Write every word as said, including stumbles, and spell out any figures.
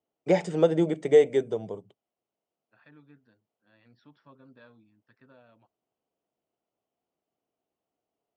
نجحت في المادة دي وجِبت جيد جدًا برضه. ده حلو جدًا، يعني صُدفة جامدة أوي، أنت كده